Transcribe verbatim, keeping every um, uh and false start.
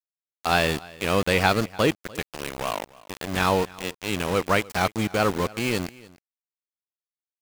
Uh, you know, they haven't played particularly well. And now, you know, at right tackle, you've got a rookie, and